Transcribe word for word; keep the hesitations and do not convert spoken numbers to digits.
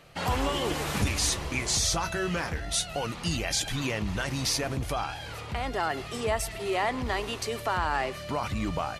alone. This is Soccer Matters on E S P N ninety-seven point five. And on E S P N ninety-two point five. Brought to you by